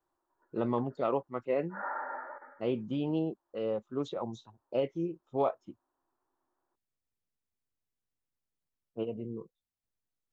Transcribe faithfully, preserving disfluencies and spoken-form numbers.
لما ممكن اروح مكان هيديني آه، فلوسي او مستحقاتي في وقتي. هي دي النقطة.